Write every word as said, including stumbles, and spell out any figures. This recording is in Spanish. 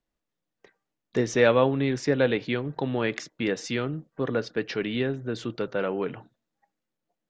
Deseaba unirse a la Legión como expiación por las fechorías de su tatarabuelo.